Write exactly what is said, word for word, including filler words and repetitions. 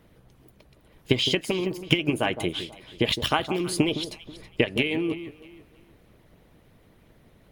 Wir schützen uns gegenseitig. Wir streiten uns nicht. Wir gehen